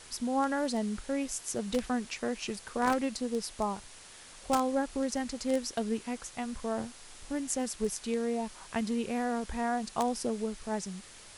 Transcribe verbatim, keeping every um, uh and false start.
mourners and priests of different churches crowded to the spot, while representatives of the ex-emperor, Princess Wisteria, and the heir apparent also were present.